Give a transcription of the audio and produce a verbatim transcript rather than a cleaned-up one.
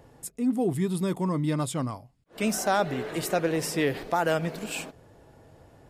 envolvidos na economia nacional. Quem sabe estabelecer parâmetros